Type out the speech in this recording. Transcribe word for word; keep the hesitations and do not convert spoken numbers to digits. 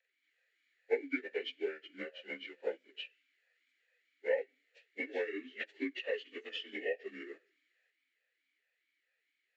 What would be the best way to maximize your profits? Well, one way is you could test if a single offer here.